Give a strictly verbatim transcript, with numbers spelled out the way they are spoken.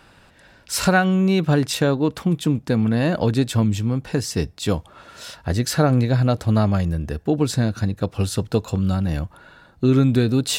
사랑니 발치하고 통증 때문에 어제 점심은 패스했죠. 아직 사랑니가 하나 더 남아있는데 뽑을 생각하니까 벌써부터 겁나네요. 어른 돼도